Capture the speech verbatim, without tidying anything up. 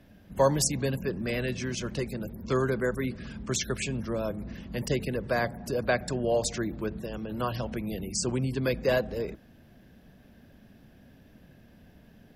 Pharmacy benefit managers are taking a third of every prescription drug and taking it back to, back to Wall Street with them and not helping any. So we need to make that... Uh,